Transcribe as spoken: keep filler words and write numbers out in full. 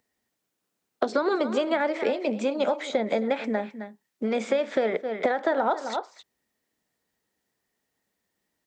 أصل هُم مدّينّي عارف إيه، مدّينّي option إن إحنا نسافر تلاتة العصر